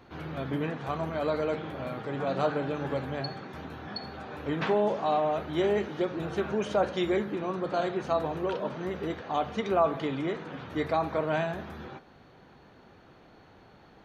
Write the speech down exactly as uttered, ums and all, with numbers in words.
विभिन्न थानों में अलग अलग करीब आधा दर्जन मुकदमे हैं। इनको ये जब इनसे पूछताछ की गई तो इन्होंने बताया कि साहब हम लोग अपने एक आर्थिक लाभ के लिए ये काम कर रहे हैं।